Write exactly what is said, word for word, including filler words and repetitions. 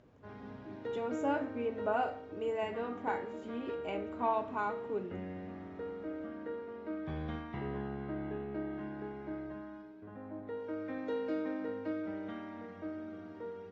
Joseph Grimberg Millennium Prodigy and Kuo Pao Kun.